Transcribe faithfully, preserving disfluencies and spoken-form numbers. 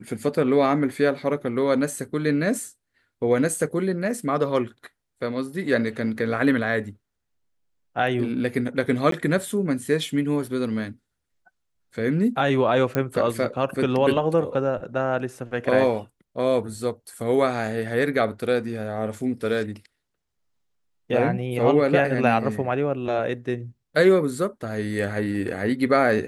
في الفترة اللي هو عامل فيها الحركة اللي هو نسى كل الناس، هو نسى كل الناس ما عدا هالك. فاهم قصدي؟ يعني كان كان العالم العادي. ايوه لكن لكن هالك نفسه ما نساش مين هو سبايدر مان. فاهمني؟ ايوه ايوه فهمت ف ف قصدك، ف هارك اللي هو بت... الاخضر كده ده لسه فاكر عادي. اه اه بالظبط. فهو هي... هيرجع بالطريقة دي، هيعرفوه بالطريقة دي. فاهم؟ يعني فهو هالك لا يعني اللي يعني. هيعرفهم عليه ولا ايه الدنيا؟ ايوه بالظبط. هي... هي... هيجي بقى